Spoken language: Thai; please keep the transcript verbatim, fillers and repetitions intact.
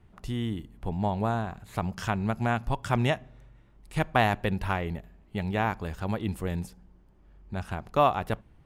ที่ผมมองว่าสำคัญมากๆเพราะคำนี้แค่แปลเป็นไทยเนี่ยยังยากเลยคำว่า influence นะครับก็อาจจะ